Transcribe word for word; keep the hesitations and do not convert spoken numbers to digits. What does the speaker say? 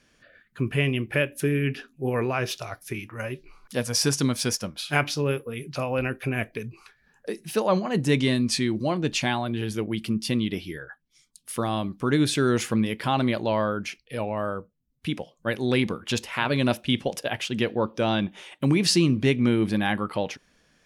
companion pet food or livestock feed, right? It's a system of systems. Absolutely. It's all interconnected. Phil, I want to dig into one of the challenges that we continue to hear from producers, from the economy at large, are people, right? Labor, just having enough people to actually get work done. And we've seen big moves in agriculture.